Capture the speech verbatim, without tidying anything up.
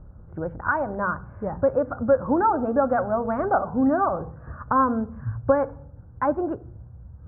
situation. I am not. Yeah. But if, but who knows? Maybe I'll get real Rambo. Who knows? Um, but I think it,